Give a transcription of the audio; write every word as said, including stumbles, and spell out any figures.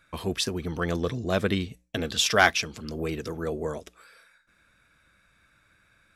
hopes that we can bring a little levity and a distraction from the weight of the real world.